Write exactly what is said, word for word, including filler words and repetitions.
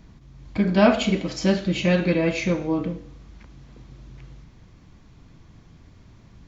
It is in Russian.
когда в череповце отключают горячую воду?